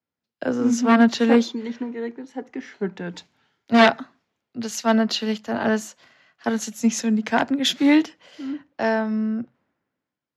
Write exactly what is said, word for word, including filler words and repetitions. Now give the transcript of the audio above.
Also es mhm. war natürlich... Es hat nicht nur geregnet, es hat geschüttet. Ja, das war natürlich dann alles, hat uns jetzt nicht so in die Karten gespielt. Mhm. Ähm,